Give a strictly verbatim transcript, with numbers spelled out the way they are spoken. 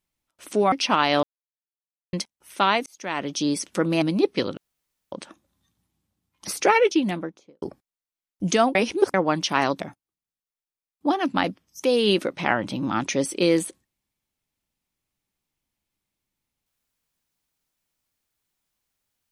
for a child, and five strategies for manipulative. Strategy number two, don't compare one child. One of my favorite parenting mantras is,